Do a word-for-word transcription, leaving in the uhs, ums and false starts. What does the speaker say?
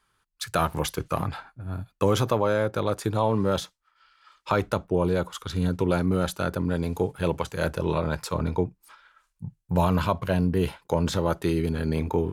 sitä arvostetaan. Toisaalta voi ajatella, että siinä on myös haittapuolia, koska siihen tulee myös tämä tämmöinen niin kuin helposti ajatellaan, että se on niin kuin vanha brändi, konservatiivinen, niin kuin